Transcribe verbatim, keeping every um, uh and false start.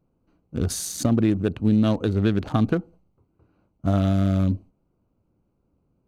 uh, somebody that we know as a Vivid Hunter. Uh,